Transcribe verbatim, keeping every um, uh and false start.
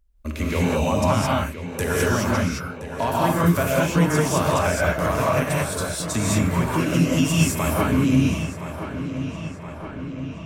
One can go at one time. There is a ranger, offering professional supplies by product experts, so you can quickly and easily find what you need.